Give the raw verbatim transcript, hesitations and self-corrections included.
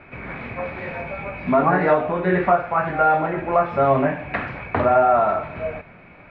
Esse material todo ele faz parte da manipulação, né? Pra